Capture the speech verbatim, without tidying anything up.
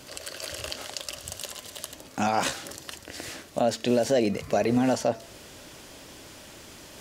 ಆ first class ಆಗಿದೆ ಪರಿಮಳ ಸಹ.